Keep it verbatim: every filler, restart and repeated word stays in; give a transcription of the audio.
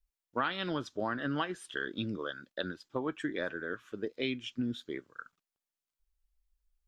Ryan was born in Leicester, England, and is poetry editor for The Age newspaper.